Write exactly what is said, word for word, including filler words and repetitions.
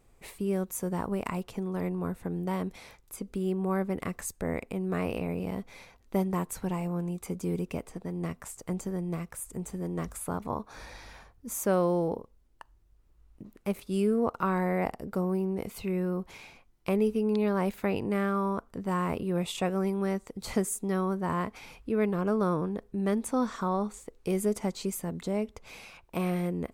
field so that way I can learn more from them to be more of an expert in my area, then that's what I will need to do to get to the next and to the next and to the next level. So if you are going through anything in your life right now that you are struggling with, just know that you are not alone. Mental health is a touchy subject, and